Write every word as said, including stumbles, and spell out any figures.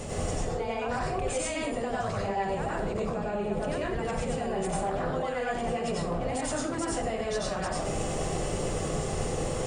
La imagen que se ha intentado generalizar de culpabilización de la afición del España o del valencianismo en estas últimas setenta y dos horas.